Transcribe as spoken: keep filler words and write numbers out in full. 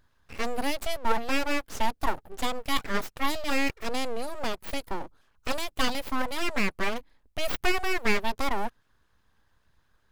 અંગ્રેજી બોલનારા ક્ષેત્રો જેમ કે ઓસ્ટ્રેલિયા અને ન્યૂ મેક્સિકો અને કેલિફોર્નિયામાં પણ પિસ્તાના વાવેતરો